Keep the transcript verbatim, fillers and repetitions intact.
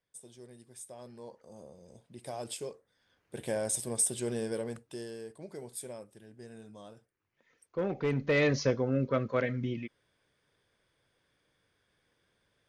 stagione di quest'anno eh, di calcio, perché è stata una stagione veramente comunque emozionante nel bene e nel male. Comunque intense, comunque ancora in bilico.